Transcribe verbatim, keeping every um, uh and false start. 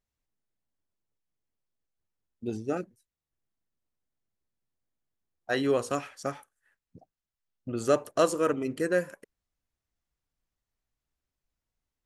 بالظبط. ايوه صح صح. بالظبط، اصغر من كده.